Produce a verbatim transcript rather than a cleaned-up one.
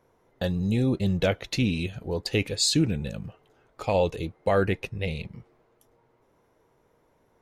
A new inductee will take a pseudonym, called a bardic name.